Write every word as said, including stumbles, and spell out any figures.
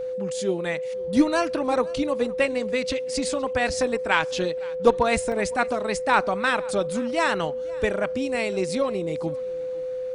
espulsione. Di un altro marocchino ventenne invece si sono perse le tracce dopo essere stato arrestato a marzo a Zugliano per rapina e lesioni nei confronti